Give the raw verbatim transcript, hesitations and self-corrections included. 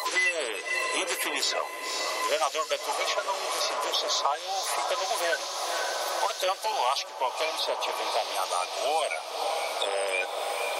Em definição, o governador Beto Richa não decidiu se sai ou fica no governo. Portanto, eu acho que qualquer iniciativa encaminhada agora é,